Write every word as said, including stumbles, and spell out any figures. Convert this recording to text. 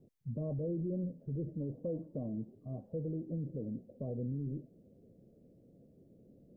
Barbadian traditional folk songs are heavily influenced by the music